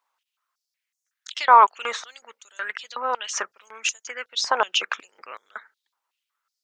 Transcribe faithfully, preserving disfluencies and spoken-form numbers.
C'erano alcuni suoni gutturali che dovevano essere pronunciati dai personaggi Klingon.